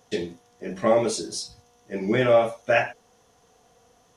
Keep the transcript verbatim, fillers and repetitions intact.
and promises and went off back